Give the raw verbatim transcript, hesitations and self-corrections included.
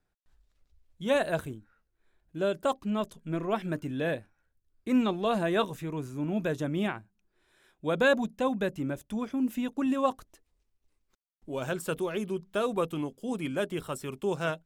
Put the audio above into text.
يا أخي، لا تقنط من رحمة الله، إن الله يغفر الذنوب جميعا، وباب التوبة مفتوح في كل وقت. وهل ستعيد التوبة نقودي التي خسرتها